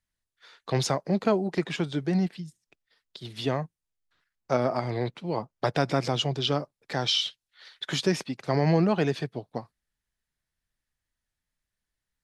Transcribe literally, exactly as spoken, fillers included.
Comme ça, en cas où quelque chose de bénéfique qui vient euh, à l'entour, bah, tu as de l'argent déjà cash. Ce que je t'explique, normalement, l'or, elle est fait pour quoi?